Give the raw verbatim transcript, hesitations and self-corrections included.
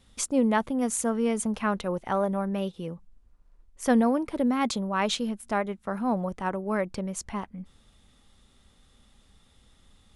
Grace knew nothing of Sylvia's encounter with Eleanor Mayhew, so no one could imagine why she had started for home without a word to Miss Patten.